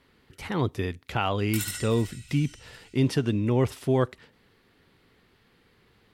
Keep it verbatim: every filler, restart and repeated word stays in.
talented colleague, dove deep into the North Fork